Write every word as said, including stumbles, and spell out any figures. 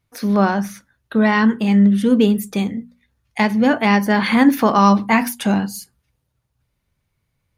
Wadsworth, Graham and Rubinstein, as well as a handful of extras.